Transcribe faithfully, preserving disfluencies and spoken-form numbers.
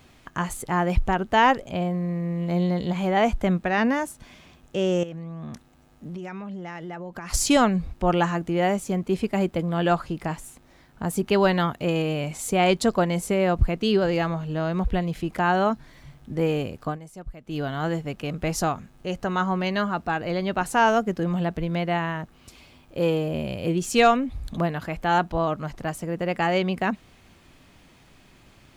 a, a despertar en, en las edades tempranas, eh, digamos, la, la vocación por las actividades científicas y tecnológicas. Así que bueno, eh, se ha hecho con ese objetivo, digamos, lo hemos planificado de con ese objetivo, ¿no? Desde que empezó esto más o menos a par, el año pasado, que tuvimos la primera eh, edición, bueno, gestada por nuestra secretaria académica,